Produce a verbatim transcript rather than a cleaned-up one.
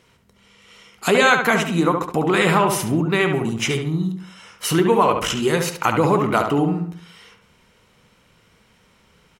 A já každý rok podléhal svůdnému líčení, sliboval příjezd a dohodl datum,